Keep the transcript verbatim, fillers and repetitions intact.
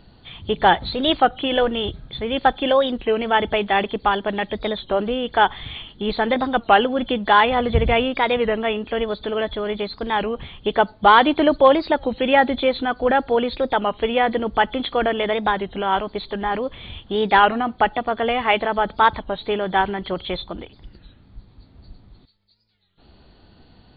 ఇక సినీపక్కిలోని సినీపక్కిలో ఇంట్లోని వారిపై దాడికి పాల్పడినట్టు తెలుస్తోంది. ఇక ఈ సందర్భంగా పలువురికి గాయాలు జరిగాయి. అదే విధంగా ఇంట్లోని వస్తువులు కూడా చోరీ చేసుకున్నారు. ఇక బాధితులు పోలీసులకు ఫిర్యాదు చేసినా కూడా పోలీసులు తమ ఫిర్యాదును పట్టించుకోవడం లేదని బాధితులు ఆరోపిస్తున్నారు. ఈ దారుణం పట్టపగలే హైదరాబాద్ పాత బస్తీలో దారుణం చోటు చేసుకుంది.